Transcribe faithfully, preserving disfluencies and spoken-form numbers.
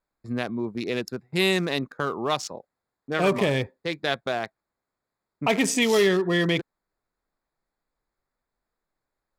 in that movie, and it's with him and Kurt Russell. Never okay, mind. Take that back. I can see where you're where you're making.